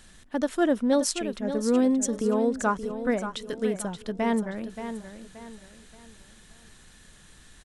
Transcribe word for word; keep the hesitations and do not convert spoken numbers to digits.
At the foot of Mill Street are the ruins of the old Gothic bridge that leads off to Banbury.